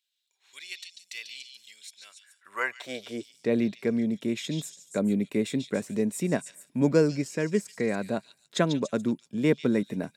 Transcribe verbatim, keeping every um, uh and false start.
Hurriyet Delhi ꯅ꯭ꯌꯨꯁꯅ ꯔꯔꯀꯤꯒꯤ telecommunications communication ꯄ꯭ꯔꯦꯁꯤꯗꯦꯟꯁꯤꯅ ꯃꯨꯘꯜꯒꯤ service ꯀꯌꯥꯗ ꯆꯪꯕ ꯑꯗꯨ ꯂꯦꯞꯄ ꯂꯩꯇꯅ